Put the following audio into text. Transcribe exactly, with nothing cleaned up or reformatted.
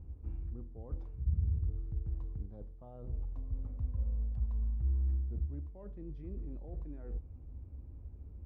report in that file. The report engine in OpenAir